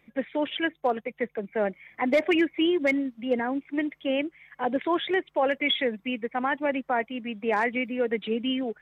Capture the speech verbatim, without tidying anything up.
the socialist politics is concerned. And therefore, you see, when the announcement came, uh, the socialist politicians, be it the Samajwadi Party, be it the R J D or the J D U,